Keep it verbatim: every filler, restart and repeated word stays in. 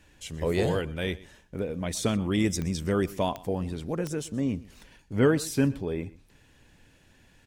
from before, oh, yeah? and they, the, my son reads, and he's very thoughtful, and he says, what does this mean? Very simply,